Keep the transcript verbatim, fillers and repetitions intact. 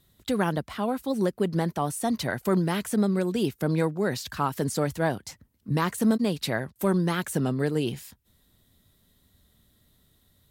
around a powerful liquid menthol center for maximum relief from your worst cough and sore throat. Maximum Nature for maximum relief.